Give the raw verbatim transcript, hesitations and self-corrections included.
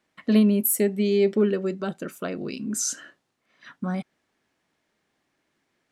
L'inizio di Bullet with Butterfly Wings. Ma è